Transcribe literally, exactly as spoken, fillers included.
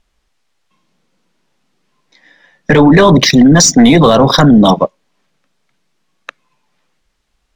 Rewleɣ deg tlemmast n yiḍ ɣer uxxam-nneɣ.